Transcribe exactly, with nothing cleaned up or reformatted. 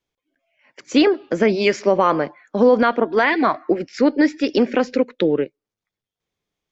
Втім, за її словами, головна проблема у відсутності інфраструктури.